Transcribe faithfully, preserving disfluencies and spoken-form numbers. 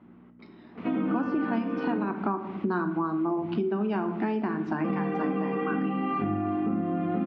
嗰次喺赤鱲角南環路見到有雞蛋仔格仔餅賣